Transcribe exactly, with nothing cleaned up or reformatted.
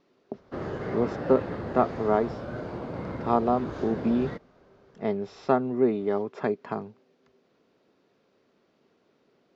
Roasted Duck Rice Talam Ubi and Shan Rui Yao Cai Tang